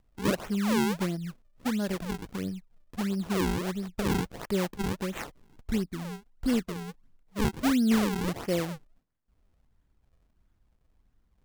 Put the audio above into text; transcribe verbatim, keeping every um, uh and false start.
What do you mean, then? He muttered hastily, coming here with his brain still to the dish. Peeping, peeping. What do you mean, you say?